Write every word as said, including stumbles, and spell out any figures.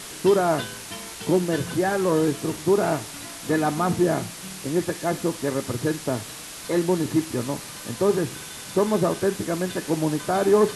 estructura comercial o de estructura de la mafia, en este caso que representa el municipio, ¿no? Entonces, somos auténticamente comunitarios.